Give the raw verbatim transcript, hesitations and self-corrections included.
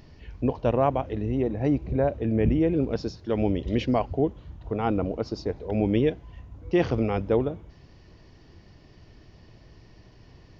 النقطة الرابعة اللي هي الهيكلة المالية للمؤسسات العمومية. مش معقول يكون عندنا مؤسسات عمومية تاخذ من الدولة